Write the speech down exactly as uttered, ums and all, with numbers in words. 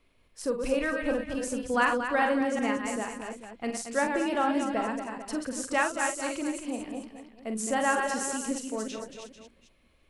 So Peter put a piece of black bread in his knapsack, and strapping it on his back, took a stout stick in his hand, and set out to seek his fortune.